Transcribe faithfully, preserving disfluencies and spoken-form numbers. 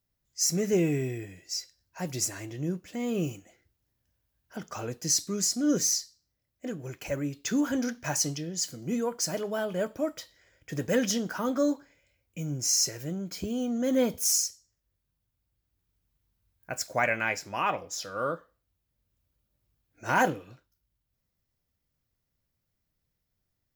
Smithers, I've designed a new plane. I'll call it the Spruce Moose, and it will carry two hundred passengers from New York's Idlewild Airport to the Belgian Congo in seventeen minutes. That's quite a nice model, sir. Model?